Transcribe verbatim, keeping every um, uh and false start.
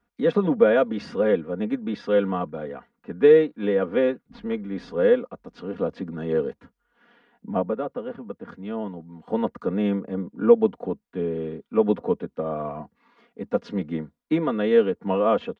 יש לנו בעיה בישראל, ואני אגיד בישראל מה הבעיה. כדי לייבא צמיג לישראל, אתה צריך להציג ניירת. מעבדת הרכב בטכניון או במכון התקנים, הן לא בודקות, לא בודקות את, ה, את הצמיגים. אם הניירת מראה